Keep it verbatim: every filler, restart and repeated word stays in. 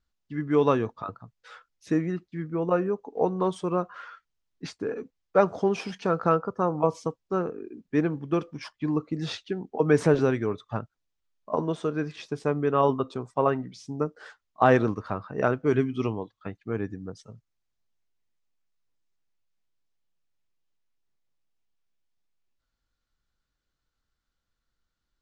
gibi bir olay yok kanka. Sevgililik gibi bir olay yok. Ondan sonra işte ben konuşurken kanka tam WhatsApp'ta benim bu dört buçuk yıllık ilişkim o mesajları gördük kanka. Ondan sonra dedik işte sen beni aldatıyorsun falan gibisinden ayrıldı kanka. Yani böyle bir durum oldu kanki. Böyle diyeyim ben sana.